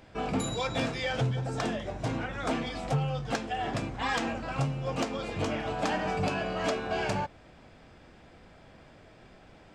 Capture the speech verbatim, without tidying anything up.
What did the elephant say? I don't know. He swallowed the cat. And the mountain woman was a tail. That is my life back.